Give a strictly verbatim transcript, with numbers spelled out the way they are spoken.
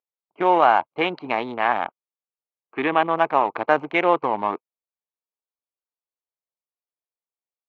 今日は天気がいいな。車の中を片付けろうと思う。